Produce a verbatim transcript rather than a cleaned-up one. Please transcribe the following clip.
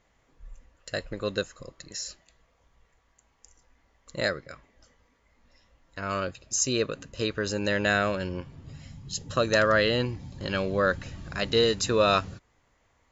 Technical difficulties. There we go. I don't know if you can see it, but the paper's in there now, and just plug that right in and it'll work. I did it to a